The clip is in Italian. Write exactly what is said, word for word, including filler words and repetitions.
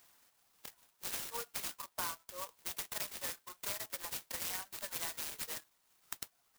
Fu episcopato di riprendere il potere della cittadinanza milanese.